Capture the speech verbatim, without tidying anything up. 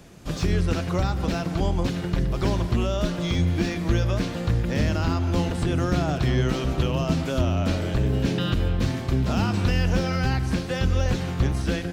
The tears that I cried for that woman are gonna flood you, big river, and I'm gonna sit right here until I die. I met her accidentally in Saint